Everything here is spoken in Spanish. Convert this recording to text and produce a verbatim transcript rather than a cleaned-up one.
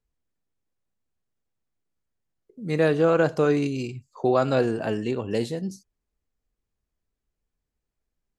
Mira, yo ahora estoy jugando al, al League of Legends.